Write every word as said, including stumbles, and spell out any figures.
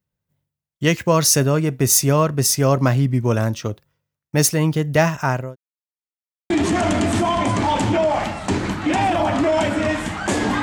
یک بار صدای بسیار بسیار مهیبی بلند شد، مثل اینکه ده اره